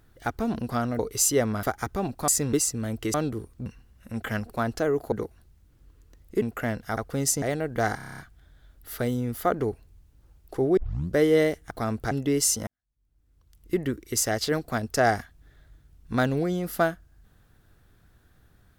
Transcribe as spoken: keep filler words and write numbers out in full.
Apam nkwan no esiama fa apam kwan sim besiman kesando nkran kwanta rekodo. Nkran akwansin aye no da fayimfado kowe beye akwampa ndo esia. Edu esiachire kwanta man wonyimfa